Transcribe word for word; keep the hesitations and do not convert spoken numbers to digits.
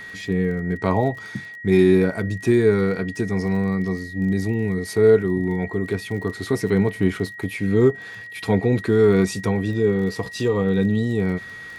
chez euh, mes parents, mais habiter, euh, habiter dans un, dans une maison euh, seule ou en colocation, quoi que ce soit, c'est vraiment tu fais les choses que tu veux. Tu te rends compte que euh, si tu as envie de sortir euh, la nuit, euh,